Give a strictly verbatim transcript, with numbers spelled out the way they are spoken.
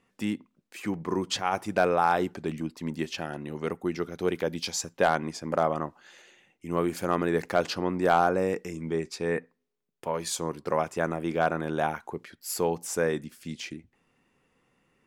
più bruciati dall'hype degli ultimi dieci anni, ovvero quei giocatori che a diciassette anni sembravano i nuovi fenomeni del calcio mondiale e invece poi sono ritrovati a navigare nelle acque più zozze e difficili.